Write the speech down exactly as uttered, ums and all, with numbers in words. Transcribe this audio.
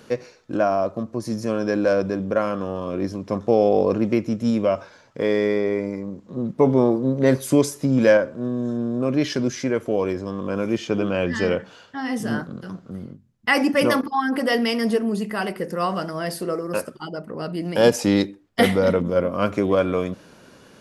la composizione del, del brano risulta un po' ripetitiva, eh, proprio nel suo stile, mh, non riesce ad uscire fuori, secondo me, non riesce ad emergere. Eh, eh, Mm, esatto. mm, mm. Eh, dipende un No, po' anche dal manager musicale che trovano, eh, sulla loro eh, strada, eh probabilmente. sì, è vero, è vero, anche quello.